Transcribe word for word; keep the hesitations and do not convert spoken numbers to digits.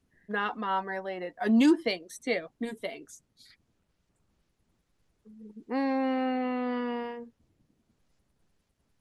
not mom related. Uh, new things too. New things. Mm.